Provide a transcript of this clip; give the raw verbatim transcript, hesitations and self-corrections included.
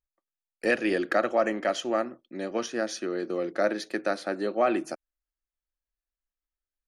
Herri Elkargoaren kasuan, negoziazio edo elkarrizketa zailagoa litzateke.